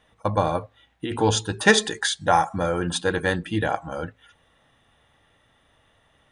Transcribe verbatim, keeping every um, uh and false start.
above equals statistics.mode instead of np.mode.